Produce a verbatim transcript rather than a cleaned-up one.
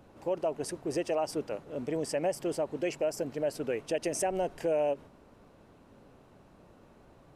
Cord au crescut cu zece la sută în primul semestru sau cu doisprezece la sută în trimestrul doi, ceea ce înseamnă că